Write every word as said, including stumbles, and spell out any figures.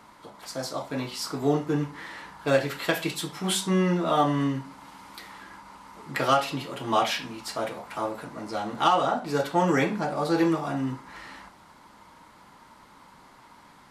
Das heißt, auch wenn ich es gewohnt bin, relativ kräftig zu pusten, ähm, gerate ich nicht automatisch in die zweite Oktave, könnte man sagen. Aber dieser Tone Ring hat außerdem noch einen